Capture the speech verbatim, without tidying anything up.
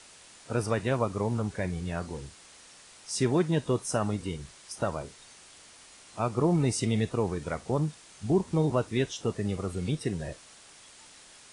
разводя в огромном камине огонь. Сегодня тот самый день, вставай. Огромный семиметровый дракон буркнул в ответ что-то невразумительное,